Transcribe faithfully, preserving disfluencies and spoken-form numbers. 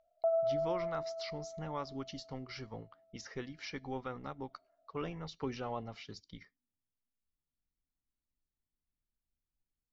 Dziwożona wstrząsnęła złocistą grzywą i schyliwszy głowę na bok, kolejno spojrzała na wszystkich.